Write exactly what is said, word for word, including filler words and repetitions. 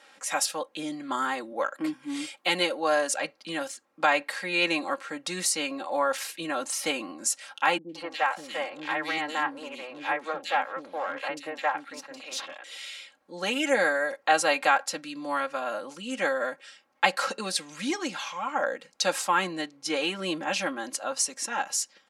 successful in my work. Mm-hmm. And it was, I, you know, by creating or producing or, you know, things. I did that thing. I ran that meeting. I wrote that report. I did that presentation. Later, as I got to be more of a leader, I could, it was really hard to find the daily measurements of success.